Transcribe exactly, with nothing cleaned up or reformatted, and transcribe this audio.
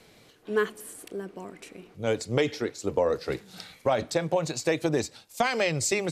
Maths laboratory. No, it's Matrix laboratory. Right, ten points at stake for this. Famine seems